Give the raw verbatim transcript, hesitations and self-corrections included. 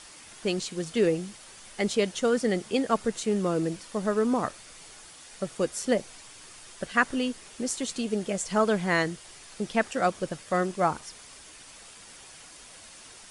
thing she was doing, and she had chosen an inopportune moment for her remark. Her foot slipped, but happily Mister Stephen Guest held her hand and kept her up with a firm grasp.